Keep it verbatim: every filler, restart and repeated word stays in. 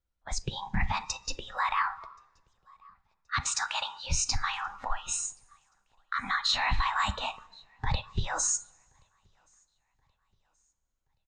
was being prevented to be let out. I'm still getting used to my own voice. I'm not sure if I like it, but it feels